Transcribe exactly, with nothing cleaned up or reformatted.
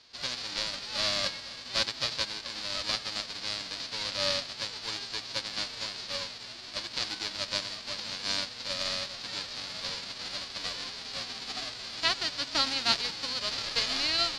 Todd just told me about your cool little spin move.